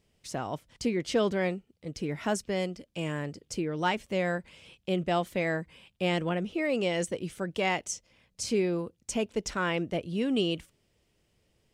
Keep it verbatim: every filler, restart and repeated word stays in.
yourself, to your children and to your husband and to your life there in Belfair. And what I'm hearing is that you forget to take the time that you need